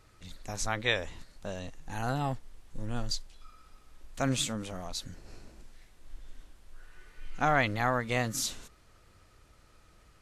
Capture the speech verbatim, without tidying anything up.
That's not good, but I don't know. Who knows? Thunderstorms are awesome. Alright, now we're against